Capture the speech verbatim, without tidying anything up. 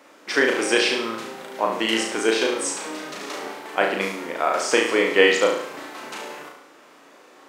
trade a position on these positions, I can uh, safely engage them.